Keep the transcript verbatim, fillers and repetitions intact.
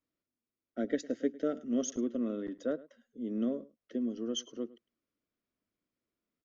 Aquest efecte no ha sigut analitzat i no té mesures correctores.